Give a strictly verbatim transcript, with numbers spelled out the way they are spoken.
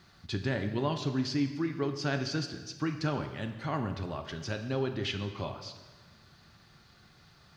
Today, we'll also receive free roadside assistance, free towing, and car rental options at no additional cost.